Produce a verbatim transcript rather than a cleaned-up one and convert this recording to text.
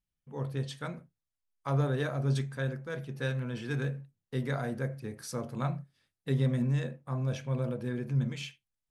Ortaya çıkan ada veya adacık kayalıklar ki terminolojide de Ege Aydak diye kısaltılan egemenliği anlaşmalarla devredilmemiş